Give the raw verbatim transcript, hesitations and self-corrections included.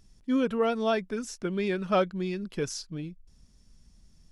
You would run like this to me and hug me and kiss me.